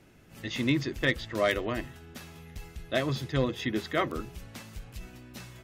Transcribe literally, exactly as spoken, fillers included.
and she needs it fixed right away. That was until she discovered